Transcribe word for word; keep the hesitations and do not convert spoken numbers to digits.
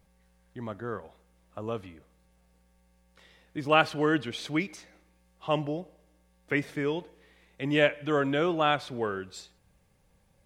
You're my girl. I love you. These last words are sweet, humble, faith-filled, and yet there are no last words